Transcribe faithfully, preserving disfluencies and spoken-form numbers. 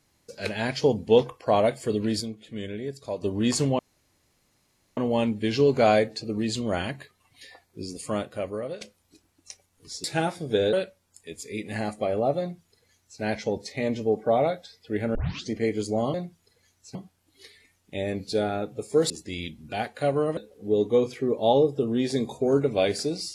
an actual book product for the Reason community. It's called the Reason one oh one Visual Guide to the Reason Rack. This is the front cover of it. This is half of it. It's eight and a half by eleven. It's an actual tangible product, three hundred sixty pages long. And uh, the first is the back cover of it. We'll go through all of the Reason core devices